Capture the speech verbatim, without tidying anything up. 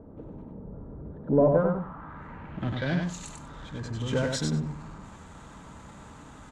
Glover. Okay. Jason Jackson.